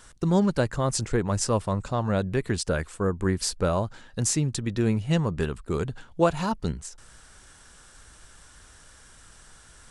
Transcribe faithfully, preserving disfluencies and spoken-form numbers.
The moment I concentrate myself on Comrade Bickersdyke for a brief spell and seem to be doing him a bit of good, what happens?